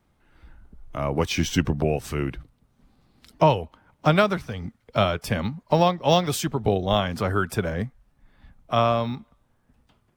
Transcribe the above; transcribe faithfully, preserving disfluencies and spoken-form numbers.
Uh, what's your Super Bowl food? Oh, another thing, uh, Tim, along along the Super Bowl lines I heard today, um,